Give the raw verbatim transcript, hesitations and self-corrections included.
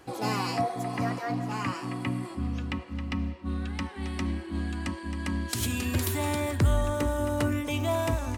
She's a gold digger.